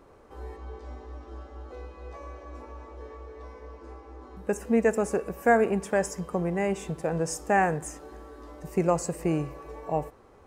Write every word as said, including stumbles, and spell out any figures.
But for me that was a very interesting combination to understand the philosophy of